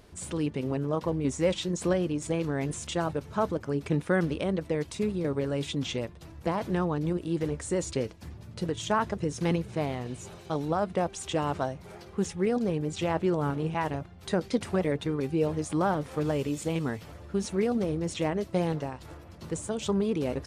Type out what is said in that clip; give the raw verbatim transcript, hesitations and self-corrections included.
sleeping when local musicians Lady Zamer and Sjava publicly confirmed the end of their two-year relationship that no one knew even existed. To the shock of his many fans, a loved-up Sjava, whose real name is Jabulani Hatta, took to Twitter to reveal his love for Lady Zamer, whose real name is Janet Banda. The social media